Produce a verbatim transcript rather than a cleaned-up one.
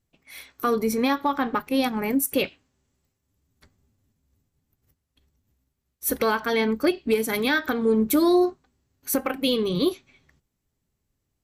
Kalau di sini aku akan pakai yang landscape. Setelah kalian klik, biasanya akan muncul seperti ini.